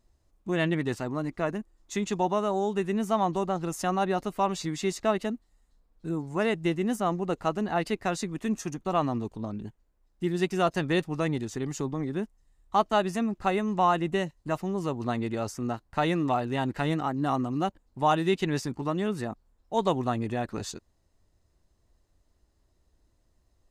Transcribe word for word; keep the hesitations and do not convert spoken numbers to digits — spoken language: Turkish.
Bu önemli bir detay. Buna dikkat edin. Çünkü baba ve oğul dediğiniz zaman doğrudan Hristiyanlar bir atıf varmış gibi bir şey çıkarken velet dediğiniz zaman burada kadın erkek karışık bütün çocuklar anlamda kullanılıyor. Dilimizdeki zaten velet buradan geliyor, söylemiş olduğum gibi. Hatta bizim kayınvalide lafımız da buradan geliyor aslında. Kayınvalide yani kayın anne anlamında valide kelimesini kullanıyoruz ya. O da buradan geliyor arkadaşlar.